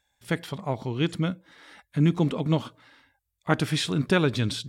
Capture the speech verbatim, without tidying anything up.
effect van algoritme. En nu komt ook nog artificial intelligence